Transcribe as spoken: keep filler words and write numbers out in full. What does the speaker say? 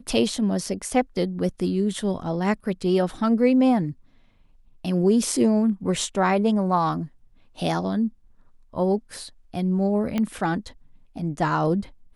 invitation was accepted with the usual alacrity of hungry men, and we soon were striding along, Helen, Oakes, and Moore in front, and Dowd